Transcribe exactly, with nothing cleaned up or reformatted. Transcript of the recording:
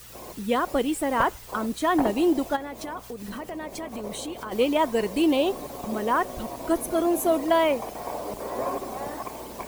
या परिसरात आमच्या नवीन दुकानाच्या उद्घाटनाच्या दिवशी आलेल्या गर्दीने मला थक्कच करून सोडलंय.